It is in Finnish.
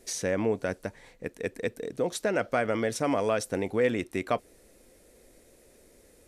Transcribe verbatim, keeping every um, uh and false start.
ja muuta, että et, et, et, et onko tänä päivänä meillä samanlaista niin kuin eliittiä?